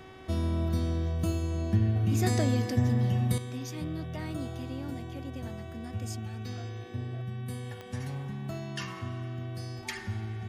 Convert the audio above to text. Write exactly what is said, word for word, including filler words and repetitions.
いざという時に電車に乗って会いに行けるような距離ではなくなってしまうのは